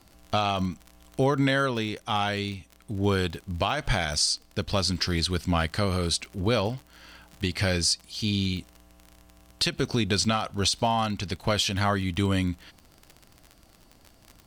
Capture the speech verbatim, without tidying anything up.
Um, ordinarily, I would bypass the pleasantries with my co-host, Will, because he typically does not respond to the question, how are you doing,